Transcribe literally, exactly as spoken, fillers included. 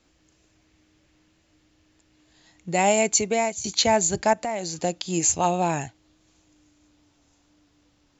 да я тебя сейчас закатаю за такие слова